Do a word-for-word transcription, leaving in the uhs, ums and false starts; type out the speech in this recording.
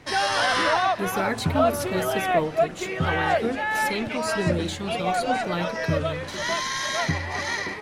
This article discusses voltage. However, the same considerations also apply to current.